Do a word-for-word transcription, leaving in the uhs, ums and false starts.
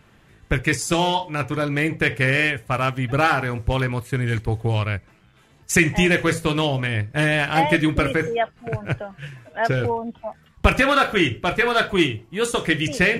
perché so naturalmente che farà vibrare un po' le emozioni del tuo cuore sentire eh, questo nome eh, anche eh, di un perfetto sì, sì, appunto, certo. appunto. Partiamo da qui, partiamo da qui. Io so che Vicenza